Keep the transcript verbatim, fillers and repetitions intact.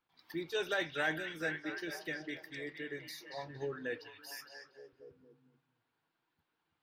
Creatures like dragons and witches can be created in Stronghold legends.